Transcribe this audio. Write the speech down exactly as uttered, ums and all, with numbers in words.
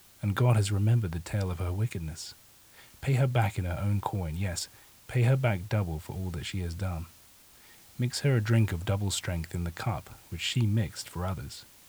and God has remembered the tale of her wickedness. Pay her back in her own coin, yes, pay her back double for all that she has done. Mix her a drink of double strength in the cup which she mixed for others.